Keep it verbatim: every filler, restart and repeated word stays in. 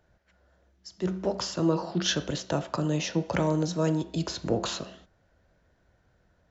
sberbox самая худшая приставка она еще украла название икс бокса